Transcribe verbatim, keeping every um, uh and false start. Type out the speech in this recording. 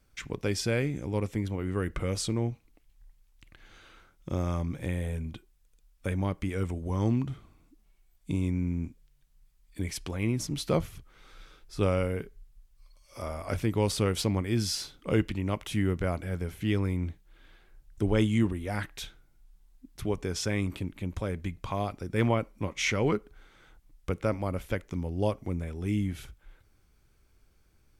what they say. A lot of things might be very personal, um, and they might be overwhelmed in in explaining some stuff. So uh, I think also if someone is opening up to you about how they're feeling, the way you react to what they're saying can, can play a big part. They, they might not show it, but that might affect them a lot when they leave.